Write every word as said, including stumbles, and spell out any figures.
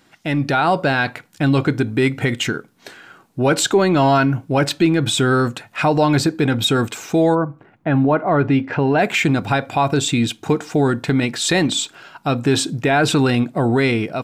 and dial back and look at the big picture. What's going on? What's being observed? How long has it been observed for? And what are the collection of hypotheses put forward to make sense of this dazzling array of